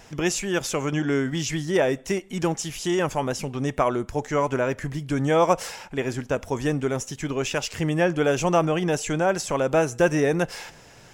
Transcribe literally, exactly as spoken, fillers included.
Bressuire, survenu le huit juillet, a été identifié. Information donnée par le procureur de la République de Niort. Les résultats proviennent de l'Institut de recherche criminelle de la Gendarmerie nationale sur la base d'A D N.